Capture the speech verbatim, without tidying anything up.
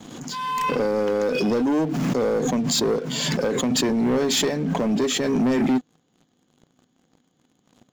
the loop uh, cont uh, continuation condition may be